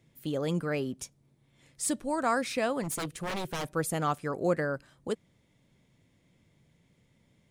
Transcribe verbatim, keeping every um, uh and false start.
feeling great. Support our show and save twenty-five percent off your order with